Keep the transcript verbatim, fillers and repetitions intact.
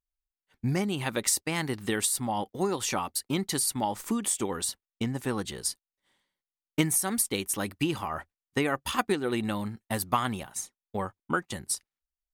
Many have expanded their small oil shops into small food stores in the villages. In some states like Bihar, they are popularly known as banias, or merchants.